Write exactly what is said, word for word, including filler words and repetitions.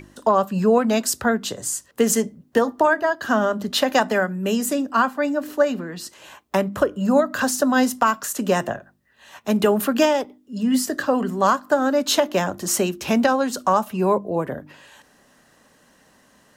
off your next purchase. Visit built bar dot com to check out their amazing offering of flavors and put your customized box together. And don't forget, use the code LOCKEDON at checkout to save ten dollars off your order.